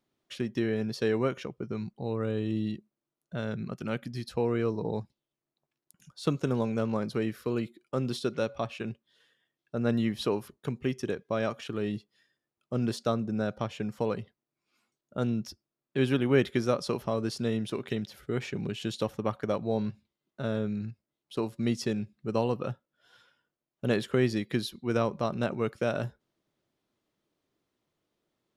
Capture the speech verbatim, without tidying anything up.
actually doing, say, a workshop with them, or a um, I don't know, like a tutorial or something along them lines, where you fully understood their passion, and then you've sort of completed it by actually understanding their passion fully. And it was really weird, because that's sort of how this name sort of came to fruition, was just off the back of that one um, sort of meeting with Oliver. And it was crazy, because without that network there,